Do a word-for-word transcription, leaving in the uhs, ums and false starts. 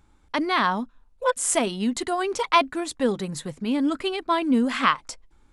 And now, what say you to going to Edgar's Buildings with me and looking at my new hat?